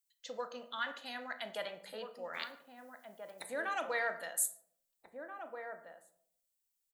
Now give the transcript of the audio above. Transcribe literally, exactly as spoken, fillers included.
to working on camera and getting paid for it. On camera and getting if you're not aware of this, if you're not aware of this,